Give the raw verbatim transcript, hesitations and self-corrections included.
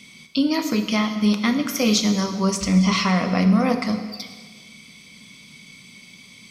In Africa, the annexation of Western Sahara by Morocco